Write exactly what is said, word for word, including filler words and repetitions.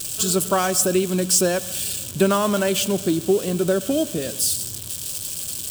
churches of Christ that even accept denominational people into their pulpits.